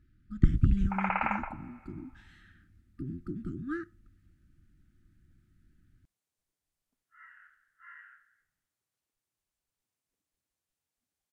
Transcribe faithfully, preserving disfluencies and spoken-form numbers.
Có thể đi leo lên cái đó cũng cũng cũng cũng cũng á.